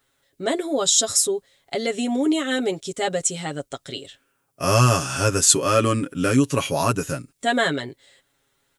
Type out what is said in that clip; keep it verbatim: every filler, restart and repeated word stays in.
من هو الشخص الذي منع من كتابة هذا التقرير؟ آه هذا سؤال لا يطرح عادة. تماماً.